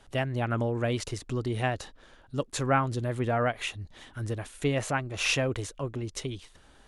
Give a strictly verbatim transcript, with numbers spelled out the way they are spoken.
Then the animal raised his bloody head, looked around in every direction, and in a fierce anger showed his ugly teeth.